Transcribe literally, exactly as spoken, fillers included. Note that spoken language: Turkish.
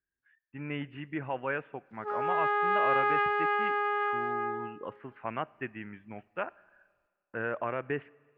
dinleyiciyi bir havaya sokmak. Ama aslında arabeskteki şu asıl sanat dediğimiz nokta e, arabesk